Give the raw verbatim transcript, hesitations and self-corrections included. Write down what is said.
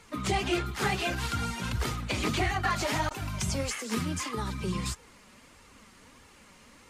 Take it, break it, if you care about your health. Seriously, you need to not be yourself.